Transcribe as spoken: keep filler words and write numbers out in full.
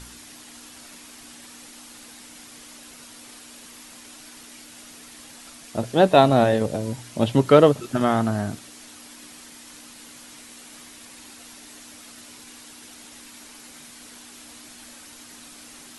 أنا سمعت عنها، أيوة أيوة، مش من القاهرة بس سامع عنها يعني.